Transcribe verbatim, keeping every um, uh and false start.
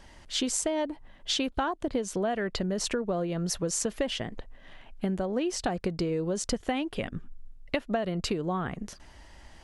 She said she thought that his letter to Mister Williams was sufficient, and the least I could do was to thank him, if but in two lines.